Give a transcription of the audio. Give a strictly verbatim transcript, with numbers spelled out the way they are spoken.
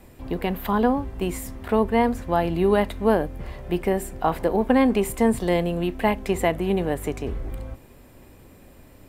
You can follow these programs while you are at work because of the open and distance learning we practice at the university.